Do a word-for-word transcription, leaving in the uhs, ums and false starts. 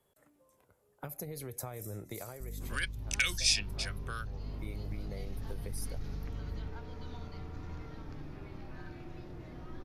After his retirement, the Irish Rip Ocean Jumper being renamed the Vista.